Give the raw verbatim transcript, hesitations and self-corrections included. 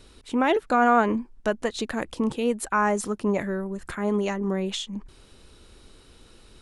She might have gone on, but that she caught Kincaid's eyes looking at her with kindly admiration.